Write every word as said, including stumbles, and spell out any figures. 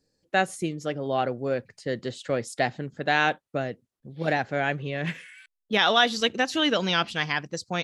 That seems like a lot of work to destroy Stefan for that, but whatever, I'm here. Yeah, Elijah's like, that's really the only option I have at this point.